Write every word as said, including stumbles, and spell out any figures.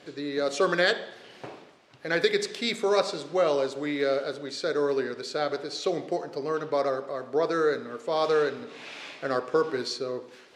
the uh, sermonette. And I think it's key for us as well, as we uh, as we said earlier. The Sabbath is so important to learn about our, our brother and our Father and and our purpose. So